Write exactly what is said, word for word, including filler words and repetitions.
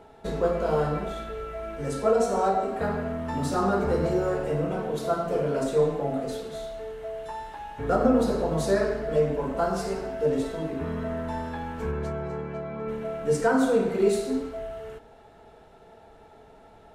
cincuenta años, la escuela sabática nos ha mantenido en una constante relación con Jesús, dándonos a conocer la importancia del estudio. Descanso en Cristo